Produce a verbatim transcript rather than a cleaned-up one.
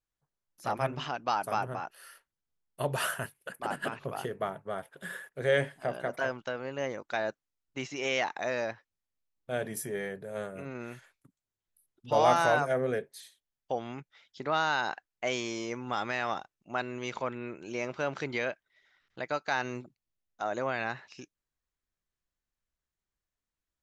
สามพันสามพันบาทบาทสามพันบาทบาทอ๋อบาท บาทบา โอเคทบาทบาทบาทโอเคเออครับครับครับเติมเติมเรื่อยๆอยู่ไกล ดี ซี เอ ออ่ะเออเออ ดี ซี เอ เอเออ อืมเพราะว่า dollar cost average ผมคิดว่าไอหมาแมวอ่ะมันมีคนเลี้ยงเพิ่มขึ้นเยอะแล้วก็การเออเรียกว่าไงนะ